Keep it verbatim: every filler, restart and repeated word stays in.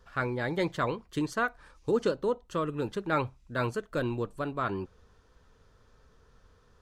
hàng nhái nhanh chóng, chính xác, hỗ trợ tốt cho lực lượng chức năng đang rất cần một văn bản